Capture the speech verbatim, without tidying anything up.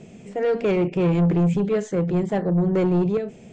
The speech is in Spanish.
Es algo que, que en principio se piensa como un delirio.